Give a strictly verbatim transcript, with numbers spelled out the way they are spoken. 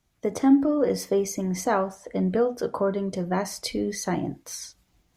The temple is facing south and built according to Vastu science.